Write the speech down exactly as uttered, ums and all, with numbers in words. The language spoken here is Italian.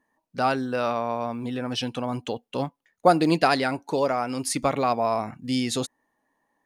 dal millenovecentonovantotto, quando in Italia ancora non si parlava di sos